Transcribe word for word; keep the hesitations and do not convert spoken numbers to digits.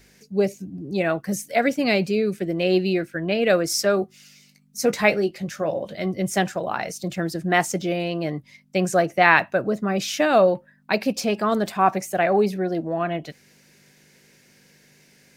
with, you know, because everything I do for the Navy or for NATO is so, so tightly controlled and, and centralized in terms of messaging and things like that. But with my show, I could take on the topics that I always really wanted to